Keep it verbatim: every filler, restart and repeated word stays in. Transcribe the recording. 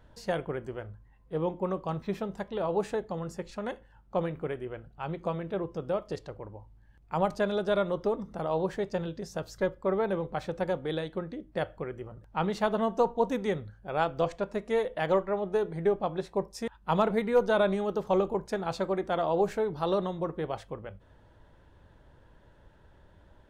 Share করে দিবেন এবং কোনো কনফিউশন থাকলে অবশ্যই কমেন্ট সেকশনে কমেন্ট করে দিবেন, আমি কমেন্টের উত্তর দেওয়ার চেষ্টা করব। আমার চ্যানেলে যারা নতুন তারা অবশ্যই চ্যানেলটি সাবস্ক্রাইব করবেন এবং পাশে থাকা বেল আইকনটি ট্যাপ করে দিবেন। আমি সাধারণত প্রতিদিন রাত দশটা থেকে এগারোটার মধ্যে ভিডিও পাবলিশ করছি। আমার ভিডিও যারা নিয়মিত ফলো করছেন আশা করি তারা অবশ্যই ভালো নম্বর পেয়ে পাস করবেন।